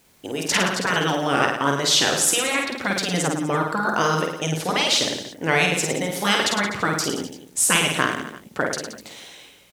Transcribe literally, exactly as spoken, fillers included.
We've talked about it a lot on this show. C-reactive protein is a marker of inflammation, right? It's an inflammatory protein, cytokine protein.